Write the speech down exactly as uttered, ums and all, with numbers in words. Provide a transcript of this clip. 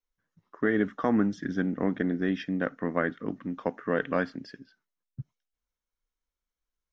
Creative Commons is an organization that provides open copyright licenses.